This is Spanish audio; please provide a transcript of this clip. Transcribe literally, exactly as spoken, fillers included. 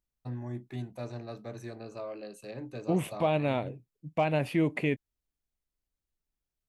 Son muy pintas en las versiones adolescentes, Uf, hasta pana, pana, sí o qué.